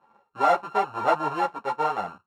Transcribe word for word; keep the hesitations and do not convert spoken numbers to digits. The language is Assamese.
ইয়াৰ পিছত বুঢ়া বুঢ়ীয়ে পুতেকৰ নাম।